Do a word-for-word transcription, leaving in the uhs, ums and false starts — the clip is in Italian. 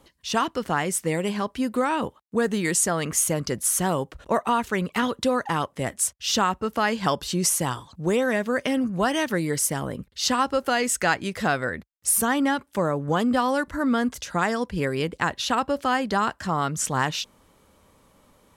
Shopify's there to help you grow. Whether you're selling scented soap or offering outdoor outfits, Shopify helps you sell. Wherever and whatever you're selling, Shopify's got you covered. Sign up for a one dollar per month trial period at shopify.com slash